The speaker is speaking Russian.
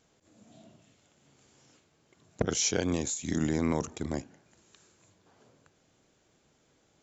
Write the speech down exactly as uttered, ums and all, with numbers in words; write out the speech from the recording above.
прощание с юлией норкиной